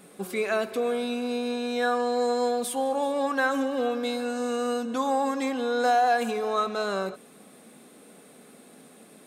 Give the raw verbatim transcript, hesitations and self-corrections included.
فئة ينصرونه من دون الله وما